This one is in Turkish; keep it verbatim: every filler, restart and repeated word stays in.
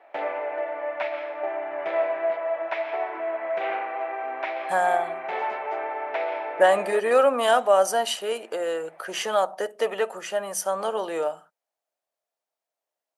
He. Ben görüyorum ya bazen şey, eee, kışın atletle bile koşan insanlar oluyor.